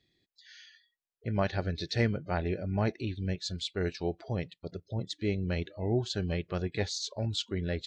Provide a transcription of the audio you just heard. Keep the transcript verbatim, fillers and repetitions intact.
It might have entertainment value and might even make some spiritual point, but the points being made are also made by the guests on screen later